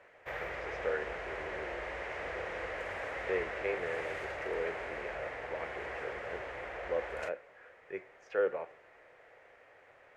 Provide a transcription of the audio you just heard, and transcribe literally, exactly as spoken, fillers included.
to start improving it. They came in and destroyed the uh, blocking tournament. Love that. They started off